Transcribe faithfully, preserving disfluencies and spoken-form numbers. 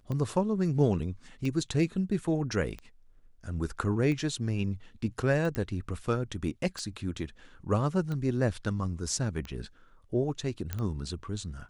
On the following morning he was taken before Drake, and with courageous mien declared that he preferred to be executed rather than be left among the savages or taken home as a prisoner.